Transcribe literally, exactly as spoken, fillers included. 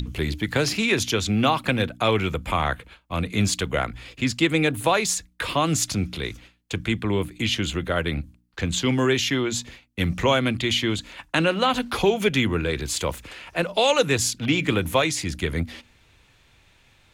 please, because he is just knocking it out of the park on Instagram. He's giving advice constantly to people who have issues regarding consumer issues, employment issues, and a lot of COVID-y related stuff. And all of this legal advice he's giving